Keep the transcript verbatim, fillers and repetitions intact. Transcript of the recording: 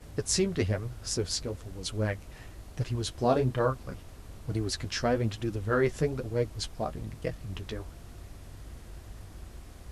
It seemed to him, so skillful was Wegg, that he was plotting darkly, when he was contriving to do the very thing that Wegg was plotting to get him to do.